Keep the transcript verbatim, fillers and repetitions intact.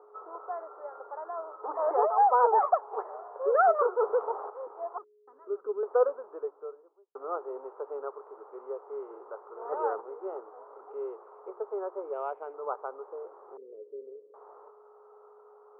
Súper estudiando para la U. Los comentarios del director yo me basé en esta escena porque yo quería que las cosas salieran muy bien. Porque esta escena se iba basando, basándose en la escena